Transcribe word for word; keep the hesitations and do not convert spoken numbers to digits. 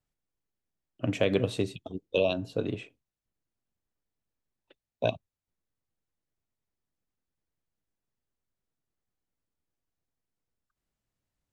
Non c'è grossissima differenza, dici? Eh,